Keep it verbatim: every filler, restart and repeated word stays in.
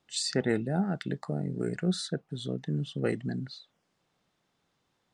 Seriale atliko įvairius epizodinius vaidmenis.